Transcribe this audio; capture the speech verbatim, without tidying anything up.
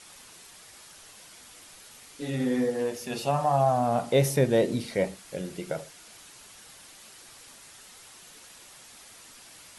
Eh, se llama S D I G, el ticker.